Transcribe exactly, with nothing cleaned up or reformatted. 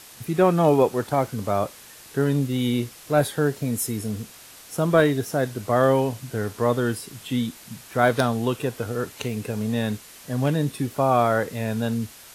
If you don't know what we're talking about, during the last hurricane season, somebody decided to borrow their brother's Jeep, drive down, look at the hurricane coming in, and went in too far, and then